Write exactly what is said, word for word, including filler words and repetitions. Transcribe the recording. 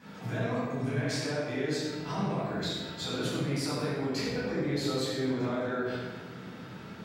Then the next step is humbuckers. So this would be something that would typically be associated with either